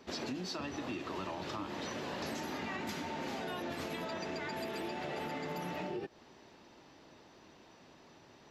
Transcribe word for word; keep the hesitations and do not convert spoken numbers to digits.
inside the vehicle at all times.